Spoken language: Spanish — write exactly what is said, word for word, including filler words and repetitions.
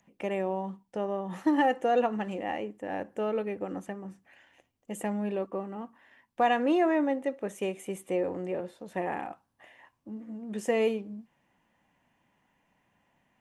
creó todo, toda la humanidad y toda- todo lo que conocemos. Está muy loco, ¿no? Para mí, obviamente, pues sí existe un Dios. O sea, mm, sé-